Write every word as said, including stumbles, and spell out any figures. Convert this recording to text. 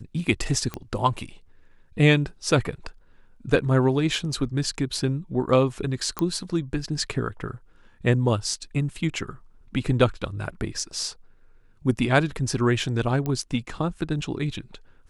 an egotistical donkey. And second, that my relations with Miss Gibson were of an exclusively business character and must, in future, be conducted on that basis, with the added consideration that I was the confidential agent